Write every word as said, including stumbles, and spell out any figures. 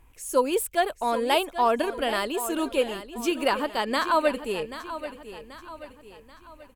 सोयीस्कर online order प्रणाली सुरू केली जी ग्राहकांना आवडतेय.